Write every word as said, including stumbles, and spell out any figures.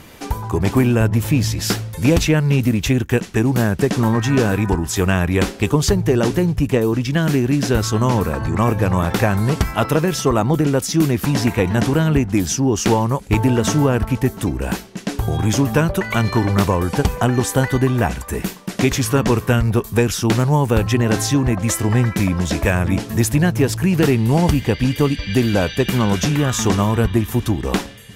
come quella di Physis, dieci anni di ricerca per una tecnologia rivoluzionaria che consente l'autentica e originale resa sonora di un organo a canne attraverso la modellazione fisica e naturale del suo suono e della sua architettura. Un risultato, ancora una volta, allo stato dell'arte, che ci sta portando verso una nuova generazione di strumenti musicali destinati a scrivere nuovi capitoli della tecnologia sonora del futuro.